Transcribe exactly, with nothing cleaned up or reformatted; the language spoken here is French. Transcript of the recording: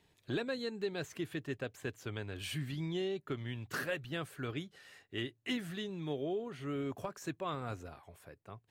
La Mayenne démasquée fait étape cette semaine à Juvigné, commune très bien fleurie. Et Evelyne Moreau, je crois que c'est pas un hasard en fait, hein.